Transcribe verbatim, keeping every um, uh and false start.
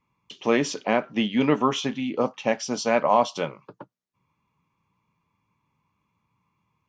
Place at the University of Texas at Austin.